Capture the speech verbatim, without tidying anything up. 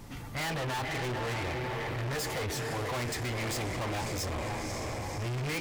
and an activate radio. In this case, we're going to be using promethazine. The unique